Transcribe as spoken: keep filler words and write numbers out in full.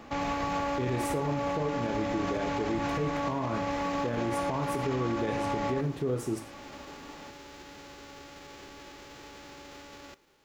It is so important that we do that, that we take on that responsibility that has been given to us as